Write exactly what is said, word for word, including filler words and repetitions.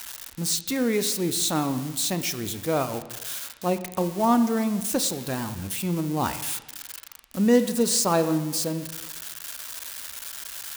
mysteriously sown centuries ago, like a wandering thistledown of human life, amid the silence and